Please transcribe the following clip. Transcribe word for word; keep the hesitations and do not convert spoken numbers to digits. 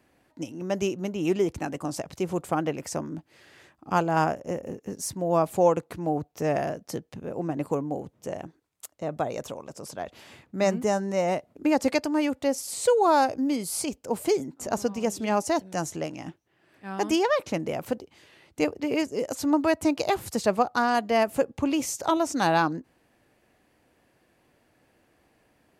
Men det, men det är ju liknande koncept. Det är fortfarande liksom alla eh, små folk mot eh, typ och människor mot eh, bergatrollet och sådär. Men, mm. den, eh, men jag tycker att de har gjort det så mysigt och fint. Alltså ja, det som jag har sett än så länge. Ja. Ja, det är verkligen det. För det, det, det är, alltså man börjar tänka efter så här, vad är det för på list alla såna här